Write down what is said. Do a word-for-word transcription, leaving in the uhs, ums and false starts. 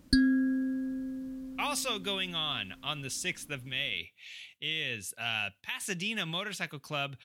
Also going on on the sixth of May is uh, Pasadena Motorcycle Club